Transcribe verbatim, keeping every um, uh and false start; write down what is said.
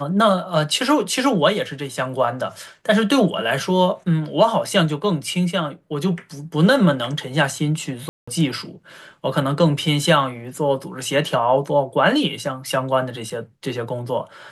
那呃，其实其实我也是这相关的，但是对我来说，嗯，我好像就更倾向，我就不不那么能沉下心去做技术，我可能更偏向于做组织协调、做管理相相关的这些这些工作。